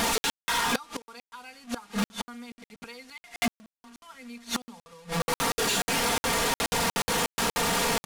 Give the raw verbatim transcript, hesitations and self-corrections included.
L'autore ha realizzato personalmente riprese, montaggio e mix sonoro.